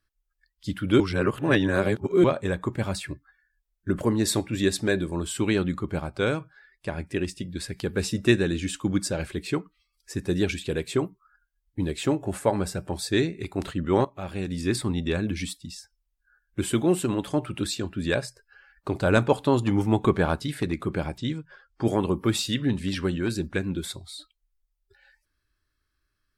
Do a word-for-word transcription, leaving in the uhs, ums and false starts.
qui tous deux jalonnent il a un rêve et la coopération. Le premier s'enthousiasmait devant le sourire du coopérateur, caractéristique de sa capacité d'aller jusqu'au bout de sa réflexion, c'est-à-dire jusqu'à l'action, une action conforme à sa pensée et contribuant à réaliser son idéal de justice. Le second se montrant tout aussi enthousiaste quant à l'importance du mouvement coopératif et des coopératives pour rendre possible une vie joyeuse et pleine de sens.